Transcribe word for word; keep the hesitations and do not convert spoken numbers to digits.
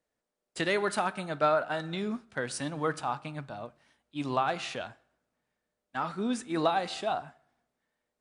Today we're talking about a new person. We're talking about Elisha. Now, who's Elisha?